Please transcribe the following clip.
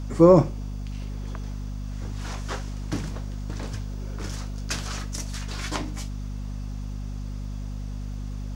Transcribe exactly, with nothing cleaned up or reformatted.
for.